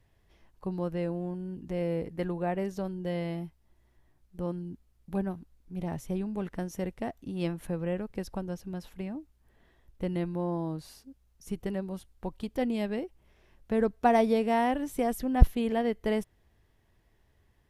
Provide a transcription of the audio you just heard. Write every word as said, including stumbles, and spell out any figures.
como de un, de, de lugares donde, don, bueno, mira, si hay un volcán cerca y en febrero, que es cuando hace más frío, tenemos, sí tenemos poquita nieve, pero para llegar se hace una fila de tres.